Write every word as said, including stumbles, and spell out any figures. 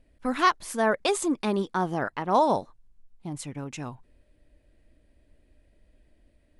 "Perhaps there isn't any other at all," answered Ojo.